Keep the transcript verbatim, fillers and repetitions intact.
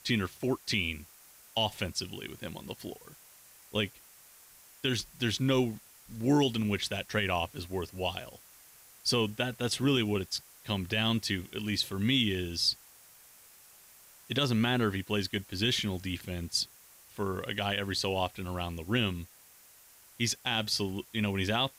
thirteen or fourteen offensively with him on the floor. Like, there's there's no world in which that trade-off is worthwhile. So that that's really what it's come down to, at least for me, is it doesn't matter if he plays good positional defense for a guy every so often around the rim. He's absolute, you know, when he's out